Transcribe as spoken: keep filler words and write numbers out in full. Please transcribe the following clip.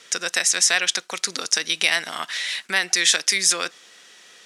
a Tesztvárost, akkor tudod, hogy igen, a mentős, a tűzolt,